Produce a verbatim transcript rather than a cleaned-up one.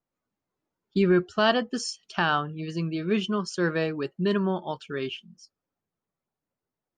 He replatted the town using the original survey with minimal alterations.